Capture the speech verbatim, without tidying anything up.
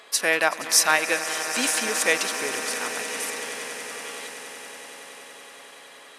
und zeige, wie vielfältig Bildungsarbeit ist.